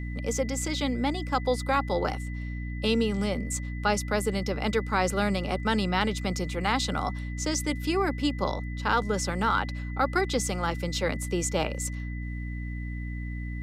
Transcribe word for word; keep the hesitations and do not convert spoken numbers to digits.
is a decision many couples grapple with. Amy Linz, Vice President of Enterprise Learning at Money Management International, says that fewer people, childless or not, are purchasing life insurance these days.